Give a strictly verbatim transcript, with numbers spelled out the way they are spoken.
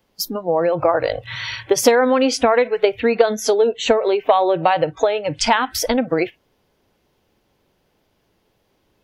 Memorial Garden. The ceremony started with a three-gun salute, shortly followed by the playing of taps and a brief